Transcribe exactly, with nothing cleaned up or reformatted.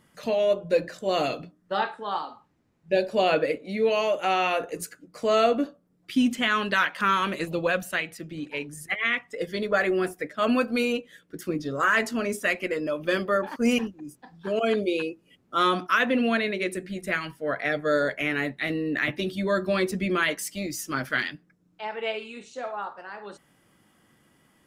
called The Club. The Club. The Club. You all, uh, it's club p town dot com is the website to be exact. If anybody wants to come with me between July twenty-second and November, please join me. Um, I've been wanting to get to P-Town forever, and I and I think you are going to be my excuse, my friend. Every day you show up, and I was